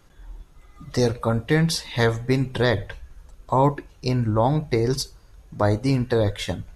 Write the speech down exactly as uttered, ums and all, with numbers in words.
Their contents have been dragged out in long tails by the interaction.